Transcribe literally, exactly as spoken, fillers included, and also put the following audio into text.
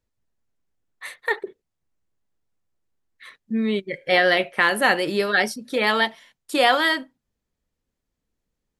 Amiga, ela é casada e eu acho que ela que ela